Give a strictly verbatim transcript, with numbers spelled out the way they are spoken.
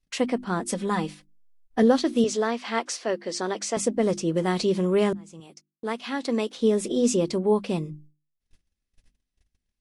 trickier parts of life. A lot of these life hacks focus on accessibility without even realizing it, like how to make heels easier to walk in.